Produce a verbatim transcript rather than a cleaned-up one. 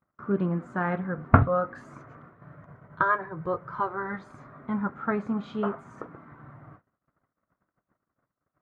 including inside her books, on her book covers, and her pricing sheets.